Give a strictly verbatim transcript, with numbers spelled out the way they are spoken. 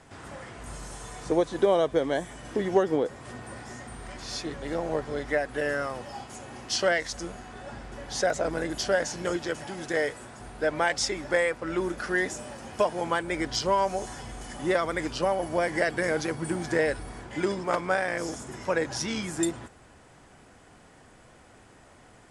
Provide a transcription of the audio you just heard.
So what you doing up here, man? Who you working with? Shit, nigga, I'm working with goddamn Traxster. Shouts out my nigga Traxster. You know he just produced that, that My Chick Bad for Ludacris. Fucking with my nigga Drama. Yeah, my nigga Drama boy goddamn just produced that Lose My Mind for that Jeezy.